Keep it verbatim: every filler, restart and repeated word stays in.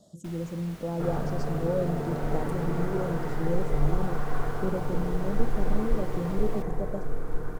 Si quieres ser un payaso, sino en tus tardes libres, en tu silla de familia, pero terminando de carrera, ¿qué es lo que a ti te apasiona?